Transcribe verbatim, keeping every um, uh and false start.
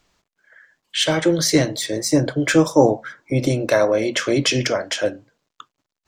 沙中线全线通车后预定改为垂直转乘。